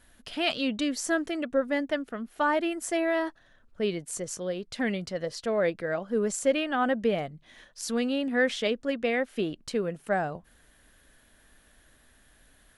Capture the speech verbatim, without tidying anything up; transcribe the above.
Can't you do something to prevent them from fighting, Sarah? Pleaded Cicely, turning to the Story Girl, who was sitting on a bin, swinging her shapely bare feet to and fro.